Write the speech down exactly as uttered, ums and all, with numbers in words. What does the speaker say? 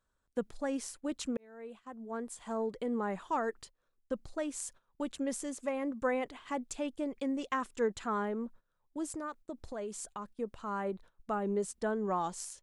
the place which Mary had once held in my heart, the place which Missus Van Brandt had taken in the aftertime, was not the place occupied by Miss Dunross.